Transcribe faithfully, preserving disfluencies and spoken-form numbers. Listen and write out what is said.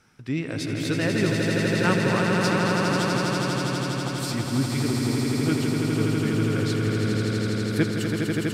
Det, altså, sådan er det jo. Der er jo andre ting. Siger Gud, det kan du få.